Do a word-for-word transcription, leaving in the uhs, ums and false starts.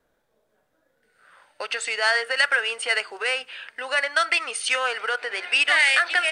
Ocho ciudades de la provincia de Hubei, lugar en donde inició el brote del virus, han